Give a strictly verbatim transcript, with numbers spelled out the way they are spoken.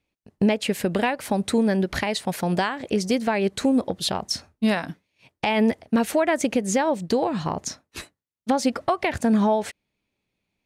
met je verbruik van toen en de prijs van vandaag, is dit waar je toen op zat. Ja. En, maar voordat ik het zelf door had, was ik ook echt een half